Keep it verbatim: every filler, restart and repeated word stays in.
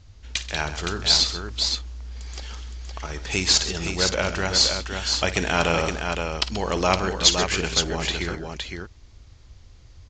adverbs. adverbs. I paste in the web address. Web address. I can add a, I can add a more elaborate more description elaborate if I want here. Want here.